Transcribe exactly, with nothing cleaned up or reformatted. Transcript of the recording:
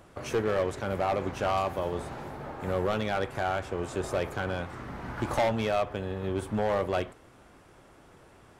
Sugar, I was kind of out of a job. I was, you know, running out of cash. I was just like kind of, he called me up and it was more of like,